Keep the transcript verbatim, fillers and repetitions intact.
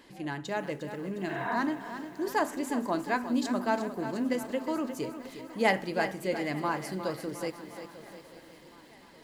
financiar de către Uniunea Europeană, nu s-a scris în contract nici măcar un cuvânt despre corupție, iar privatizările mari sunt o sursă